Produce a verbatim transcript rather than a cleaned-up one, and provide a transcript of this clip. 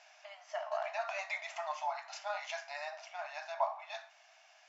Insert what? We didn't do anything different also what. If the smell is just there, then the smell is just there, but we just